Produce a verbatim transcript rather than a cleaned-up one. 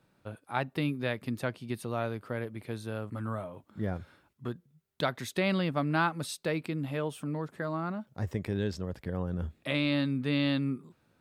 I think that Kentucky gets a lot of the credit because of Monroe. Yeah. But Doctor Stanley, if I'm not mistaken, hails from North Carolina. I think it is North Carolina. And then